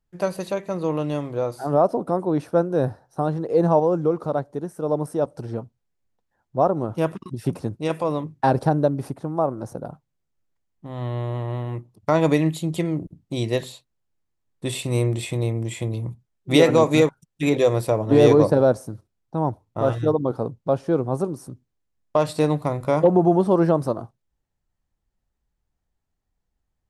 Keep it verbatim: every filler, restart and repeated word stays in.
karakter seçerken zorlanıyorum Sen biraz. rahat ol kanka, o iş bende. Sana şimdi en havalı LoL karakteri sıralaması yaptıracağım. Var mı Yapalım. bir fikrin? Yapalım. Erkenden bir fikrin var mı mesela? Hmm. Kanka benim için kim iyidir? Düşüneyim, düşüneyem, düşüneyim. Bir örnek Viego, ver. Viego geliyor mesela bana. Diego'yu Viego. seversin. Tamam. Aynen. Başlayalım bakalım. Başlıyorum. Hazır mısın? Başlayalım O kanka. mu bu mu soracağım sana.